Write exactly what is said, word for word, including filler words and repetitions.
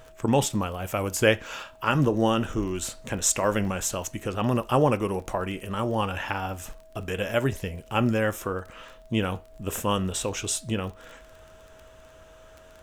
for most of my life, I would say, I'm the one who's kind of starving myself because I'm gonna I want to go to a party and I want to have a bit of everything. I'm there for, you know, the fun, the social, you know,